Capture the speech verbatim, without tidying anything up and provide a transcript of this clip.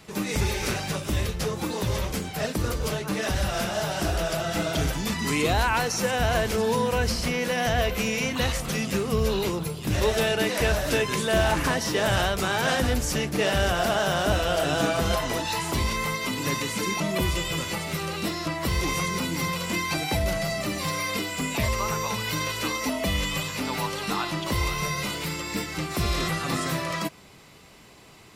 ويا عسى نور الشلاقي له تدوم وغير كفك لا حشا ما نمسكا.